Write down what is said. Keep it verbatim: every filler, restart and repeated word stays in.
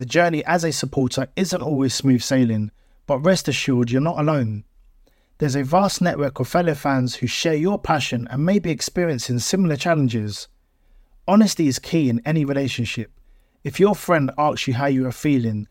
The journey as a supporter isn't always smooth sailing, but rest assured you're not alone. There's a vast network of fellow fans who share your passion and may be experiencing similar challenges. Honesty is key in any relationship. If your friend asks you how you are feeling,